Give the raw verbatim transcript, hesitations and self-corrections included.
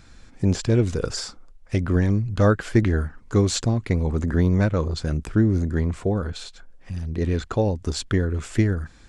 Instead of this, a grim, dark figure goes stalking over the green meadows and through the green forest, and it is called the Spirit of Fear.